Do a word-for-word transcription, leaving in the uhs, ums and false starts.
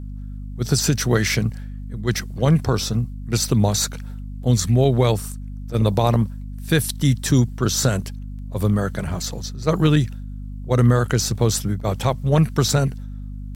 with a situation in which one person, Mister Musk, owns more wealth than the bottom fifty-two percent of American households. Is that really what America is supposed to be about? Top one percent